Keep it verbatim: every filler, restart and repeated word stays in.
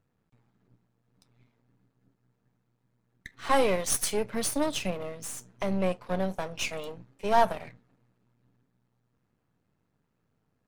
Hires two personal trainers and make one of them train the other.